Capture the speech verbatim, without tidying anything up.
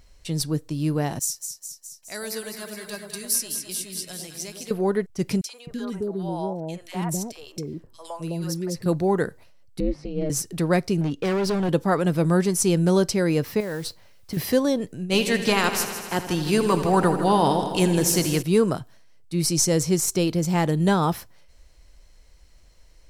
with the U S Arizona Governor Doug Ducey issues an executive order to continue building a wall in that state along the U S Mexico border. Ducey is directing the Arizona Department of Emergency and Military Affairs to fill in major gaps at the Yuma border wall in the city of Yuma. Ducey says his state has had enough